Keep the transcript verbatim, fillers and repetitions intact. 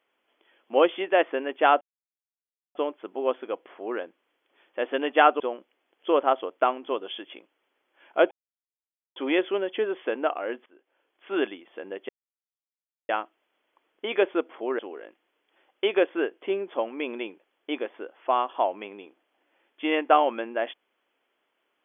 摩西在神的家中只不过是个仆人，在神的家中做他所当做的事情，而主耶稣呢，却是神的儿子，治理神的家。一个是仆人主人，一个是听从命令，一个是发号命令。今天当我们来